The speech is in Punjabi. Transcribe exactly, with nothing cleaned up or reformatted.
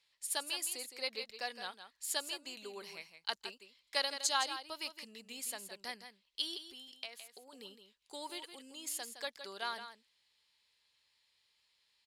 ਸਮੇਂ ਸਿਰ ਕ੍ਰੈਡਿਟ ਕਰਨਾ ਸਮੇਂ ਦੀ ਲੋੜ ਹੈ ਅਤੇ ਕਰਮਚਾਰੀ ਭਵਿੱਖ ਨਿਧੀ ਸੰਗਠਨ ਈ ਪੀ ਐੱਫ ਓ ਨੇ ਕੋਵਿਡ ਉੱਨੀ ਸੰਕਟ ਦੌਰਾਨ